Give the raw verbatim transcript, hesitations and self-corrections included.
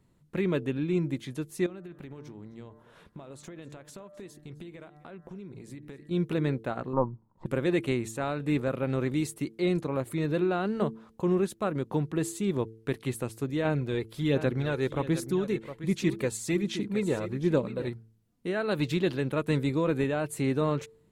prima dell'indicizzazione del primo giugno, ma l'Australian Tax Office impiegherà alcuni mesi per implementarlo. Si prevede che i saldi verranno rivisti entro la fine dell'anno, con un risparmio complessivo per chi sta studiando e chi ha terminato i propri studi di circa sedici miliardi di dollari. E alla vigilia dell'entrata in vigore dei dazi di Donald Trump,